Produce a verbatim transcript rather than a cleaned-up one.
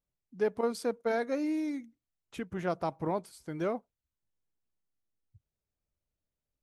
Depois você pega e, tipo, já tá pronto, entendeu?